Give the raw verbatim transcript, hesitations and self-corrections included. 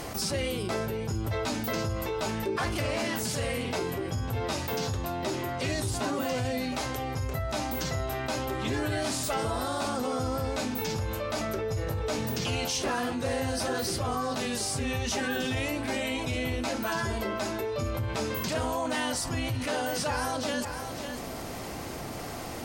say, I can't say, it's the way you respond. Each time there's a small decision lingering in your mind. Don't ask me, cause I'll just